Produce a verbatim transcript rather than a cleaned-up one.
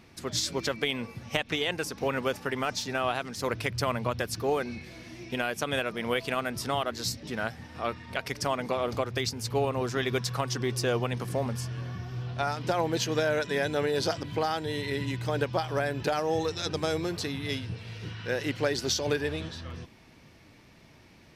Which, which I've been happy and disappointed with pretty much. You know, I haven't sort of kicked on and got that score, and you know, it's something that I've been working on, and tonight I just, you know, I, I kicked on and got, got a decent score, and it was really good to contribute to a winning performance. Uh, Daryl Mitchell there at the end, I mean, is that the plan? You, you kind of bat around Daryl at, at the moment? He, he, uh, he plays the solid innings?